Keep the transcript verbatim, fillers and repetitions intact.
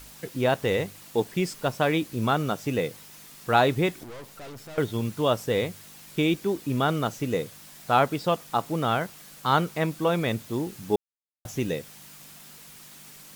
ইয়াতে অফিচ কাছাৰী ইমান নাছিলে, প্ৰাইভেট ৱৰ্ক কালচাৰ যোনটো আছে সেইটো ইমান নাছিলে, তাৰপিছত আপোনাৰ আনএমপ্লয়মেণ্টটো বহুত আছিলে।